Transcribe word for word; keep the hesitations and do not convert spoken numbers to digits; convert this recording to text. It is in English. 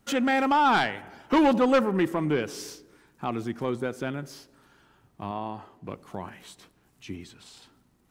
Wretched man am I? Who will deliver me from this? How does he close that sentence? Ah, uh, but Christ, Jesus.